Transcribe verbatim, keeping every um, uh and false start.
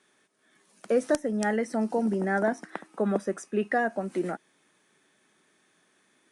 Estas señales son combinadas como se explica a continuación.